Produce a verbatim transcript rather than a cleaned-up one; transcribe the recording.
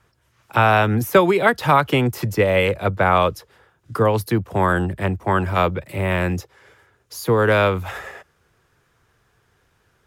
Um, so we are talking today about Girls Do Porn and Pornhub and sort of